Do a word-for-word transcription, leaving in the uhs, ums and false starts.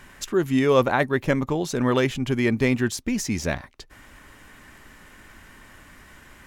Review of agrochemicals in relation to the Endangered Species Act.